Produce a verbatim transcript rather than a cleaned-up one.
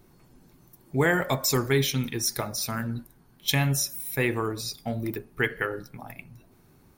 Where observation is concerned, chance favours only the prepared mind.